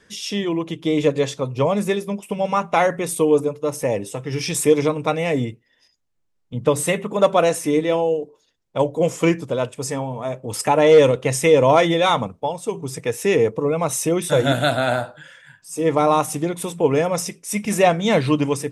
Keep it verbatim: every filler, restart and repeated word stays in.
O Luke Cage e a Jessica Jones, eles não costumam matar pessoas dentro da série, só que o Justiceiro já não tá nem aí. Então sempre quando aparece ele é o, é o conflito, tá ligado? Tipo assim, é um- é- os caras é hero- quer ser herói e ele, ah, mano, pau no seu cu, você quer ser? É problema seu isso aí. Você vai lá, se vira com seus problemas. Se, se quiser a minha ajuda e você